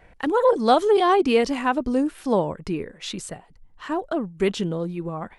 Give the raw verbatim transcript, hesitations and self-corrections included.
"And what a lovely idea to have a blue floor, dear," she said. "How original you are.